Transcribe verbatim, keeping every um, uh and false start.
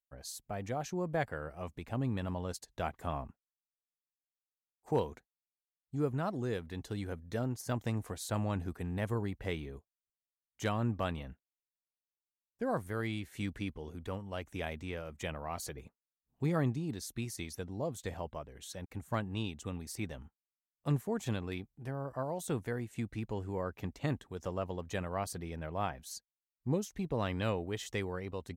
by Joshua Becker of becoming minimalist dot com. Quote, "You have not lived until you have done something for someone who can never repay you." John Bunyan. There are very few people who don't like the idea of generosity. We are indeed a species that loves to help others and confront needs when we see them. Unfortunately, there are also very few people who are content with the level of generosity in their lives. Most people I know wish they were able to